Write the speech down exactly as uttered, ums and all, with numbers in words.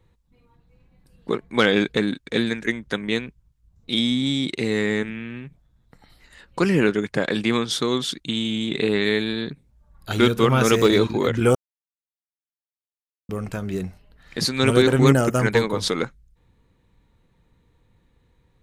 Bueno, bueno, el, el Elden Ring también. Y... em, ¿cuál es el otro que está? El Demon Souls y el Hay otro Bloodborne no más, lo he podido el jugar. Bloodborne también. Eso no lo No he lo he podido jugar terminado porque no tengo tampoco. consola.